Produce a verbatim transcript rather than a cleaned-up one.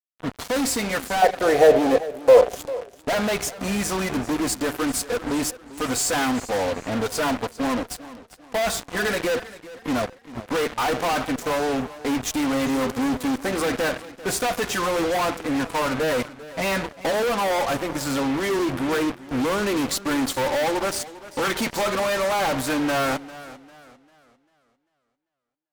Replacing your factory head unit first. That makes easily the biggest difference, at least for the sound quality and the sound performance. Plus, you're going to get, you know, great iPod controlled, H D radio, Bluetooth, things like that. The stuff that you really want in your car today. And all in all, I think this is a really great learning experience for all of us. We're going to keep plugging away in the labs and uh,